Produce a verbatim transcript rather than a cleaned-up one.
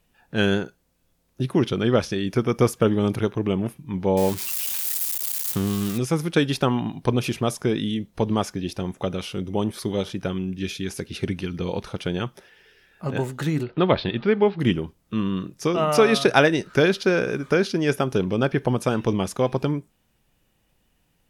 I kurczę, no i właśnie, i to, to, to sprawiło nam trochę problemów, bo no zazwyczaj gdzieś tam podnosisz maskę i pod maskę gdzieś tam wkładasz dłoń, wsuwasz i tam gdzieś jest jakiś rygiel do odhaczenia. Albo w grill. No właśnie, i tutaj było w grillu. Co, co jeszcze, ale nie, to jeszcze, to jeszcze nie jest tamten, bo najpierw pomacałem pod maską, a potem